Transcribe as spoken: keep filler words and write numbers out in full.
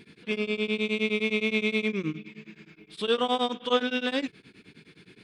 صراط الذين